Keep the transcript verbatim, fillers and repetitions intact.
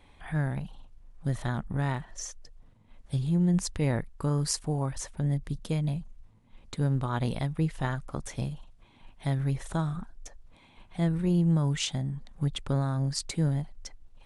hurry, without rest. The human spirit goes forth from the beginning to embody every faculty, every thought, every emotion which belongs to it.